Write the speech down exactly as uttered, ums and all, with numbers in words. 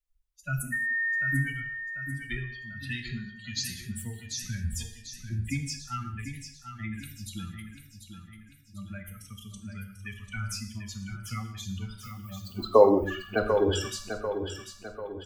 staat in, staat in, staat in beeld van de zegenen Christus en volksvreemd. Een dienst aan de dienst aan dan blijkt achteraf dat de deportatie van zijn vrouw is een dochter. Het komen, daar komen, daar komen, daar komen.